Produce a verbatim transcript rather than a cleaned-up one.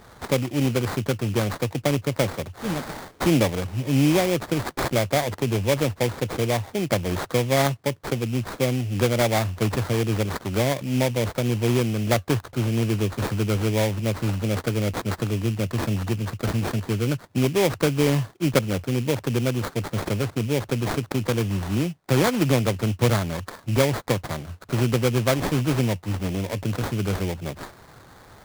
Uniwersytetu w Białymstoku. Pani profesor. Dzień dobry. Mijają czterdzieści lata, od kiedy władzę w Polsce przejęła junta wojskowa pod przewodnictwem generała Wojciecha Jaruzelskiego. Mowa o stanie wojennym dla tych, którzy nie wiedzą, co się wydarzyło w nocy z dwunastego na trzynastego grudnia tysiąc dziewięćset osiemdziesiątego pierwszego. Nie było wtedy internetu, nie było wtedy mediów społecznościowych, nie było wtedy szybkiej telewizji. To jak wyglądał ten poranek białostoczan, którzy dowiadywali się z dużym opóźnieniem o tym, co się wydarzyło w nocy?